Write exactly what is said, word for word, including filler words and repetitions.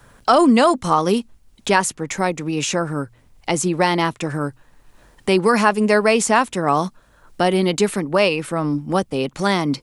"Oh no, Polly," Jasper tried to reassure her as he ran after her. They were having their race after all, but in a different way from what they had planned.